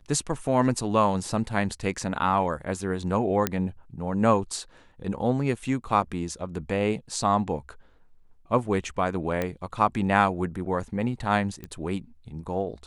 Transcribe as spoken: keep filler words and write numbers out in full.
This performance alone sometimes takes an hour, as there is no organ nor notes, and only a few copies of the Bay Psalm Book, of which, by the way, a copy now would be worth many times its weight in gold.